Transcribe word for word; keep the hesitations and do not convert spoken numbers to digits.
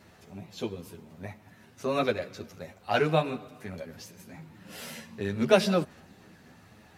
ね、処分するものね。その中でちょっとね、アルバムっていうのがありましてですね、えー、昔の